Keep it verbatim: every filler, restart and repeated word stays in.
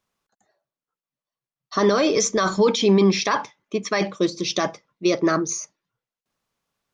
Hanoi ist nach Ho-Chi-Minh-Stadt die zweitgrößte Stadt Vietnams.